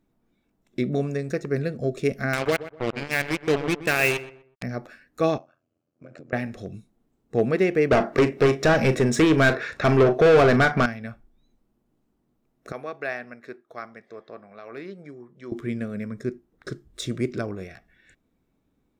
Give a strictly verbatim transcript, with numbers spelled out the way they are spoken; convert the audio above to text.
อีกมุมนึงก็จะเป็นเรื่อง โอ เค อาร์ วัดผลงานวิจัยวิจัยนะครับก็มันคือแบรนด์ผมผมไม่ได้ไปแบบไปไปจ้างเอเจนซี่มาทำโลโก้อะไรมากมายเนาะคำว่าแบรนด์มันคือความเป็นตัวตนของเราแล้วยิ่งยูยูพรีเนอร์เนี่ยมันคือคือชีวิตเราเลยอะ